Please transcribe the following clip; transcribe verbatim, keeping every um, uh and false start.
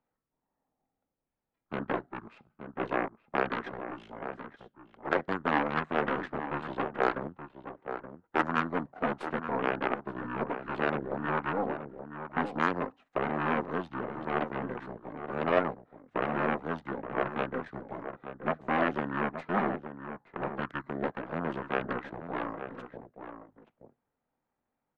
I don't think so. I think so. I think so. I think so. I don't think the only foundation is a pattern. This is a pattern. Even even quite stick around after the year, but he's on a one-year deal. On a one-year deal. Chris Manhattan, final year of his deal. He's on a foundational plan. And I know. Final year of his deal. On a foundational plan. Nick Foles in year two. I think you can look at him as a foundational player at this point.